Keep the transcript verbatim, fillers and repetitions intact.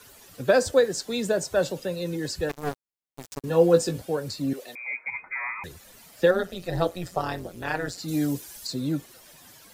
The best way to squeeze that special thing into your schedule is to know what's important to you. And therapy can help you find what matters to you so you